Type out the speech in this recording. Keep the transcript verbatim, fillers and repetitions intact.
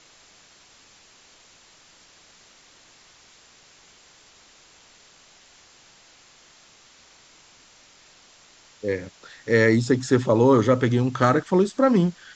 É, é isso aí que você falou. Eu já peguei um cara que falou isso pra mim.